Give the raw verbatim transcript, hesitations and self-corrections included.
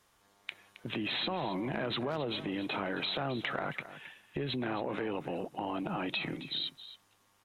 The song, as well as the entire soundtrack, is now available on iTunes.